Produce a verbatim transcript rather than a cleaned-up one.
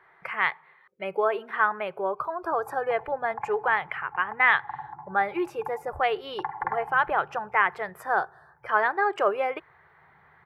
看，美国银行美国空头策略部门主管卡巴纳，我们预期这次会议不会发表重大政策，考量到九月